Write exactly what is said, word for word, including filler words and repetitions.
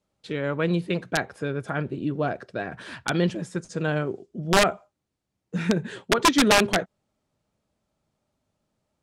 When you think back to the time that you worked there, I'm interested to know what what did you learn quite